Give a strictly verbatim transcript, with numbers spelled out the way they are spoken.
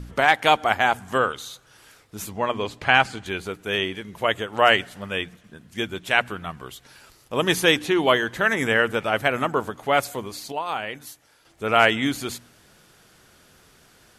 back up a half verse. This is one of those passages that they didn't quite get right when they did the chapter numbers. Now, let me say, too, while you're turning there, that I've had a number of requests for the slides that I use this